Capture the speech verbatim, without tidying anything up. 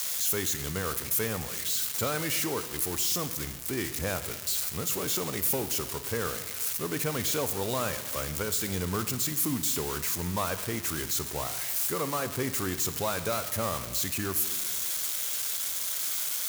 is facing American families. Time is short before something big happens, and that's why so many folks are preparing. They're becoming self-reliant by investing in emergency food storage from My Patriot Supply. Go to my patriot supply dot com and secure